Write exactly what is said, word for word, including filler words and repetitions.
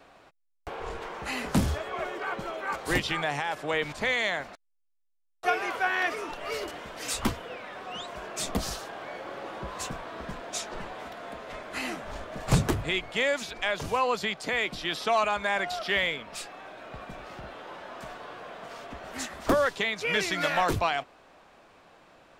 Reaching the halfway. Tan. Defense. He gives as well as he takes. You saw it on that exchange. Hurricanes missing the mark by him.